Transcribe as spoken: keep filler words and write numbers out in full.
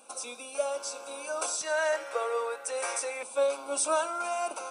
To the edge of the ocean, borrow a dip till your fingers run red.